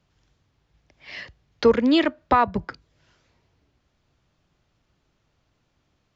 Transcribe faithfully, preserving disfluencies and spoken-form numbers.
турнир пабг